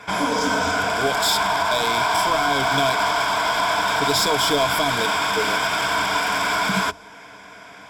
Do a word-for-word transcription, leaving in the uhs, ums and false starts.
What a proud night for the Solskjaer family.